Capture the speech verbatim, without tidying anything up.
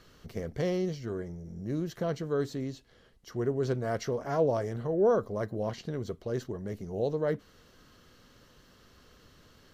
campaigns, during news controversies, Twitter was a natural ally in her work. Like Washington, it was a place where making all the right